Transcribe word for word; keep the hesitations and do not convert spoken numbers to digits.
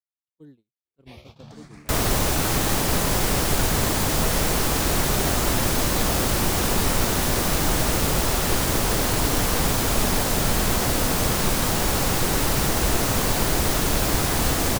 पडली तर म्हाका कपडे